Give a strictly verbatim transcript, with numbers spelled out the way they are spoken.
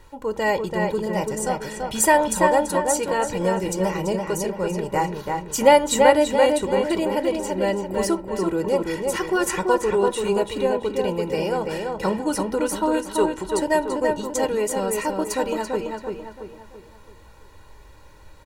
보다 이 농도는 낮아서 비상 전환 조치가 반영되지는 않을 것으로 보입니다. 지난 주말에 비해 조금 흐린 하늘이지만 고속도로는 사고 작업으로 주의가 필요한 곳들이 있는데요. 경부고속도로 서울 쪽 북초남 부근 이 차로에서 사고 처리하고 있고